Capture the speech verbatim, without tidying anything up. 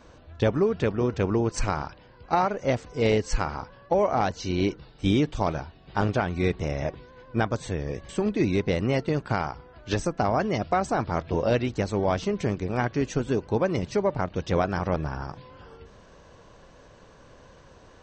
ดับเบิลยู ดับเบิลยู ดับเบิลยู 点 อาร์ เอฟ เอ 点 โอ อาร์ จี ดีทอละอังจางเยเปนับถือส่งตัวเยเปเนี่ยตัวค่ะ日是台湾呢，八三帕多，而里就是华盛顿跟亚洲出走，古巴呢，九八帕多，这瓦纳罗纳。